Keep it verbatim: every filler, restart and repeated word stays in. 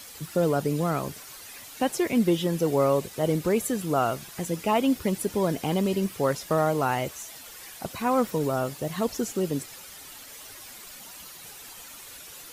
for a loving world. Fetzer envisions a world that embraces love as a guiding principle and animating force for our lives, a powerful love that helps us live in